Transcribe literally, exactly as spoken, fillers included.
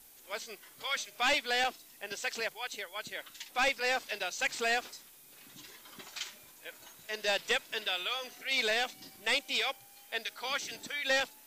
Listen, caution, five left and the six left. Watch here, watch here. Five left and the six left. In the dip and the long three left. ninety up and the caution two left.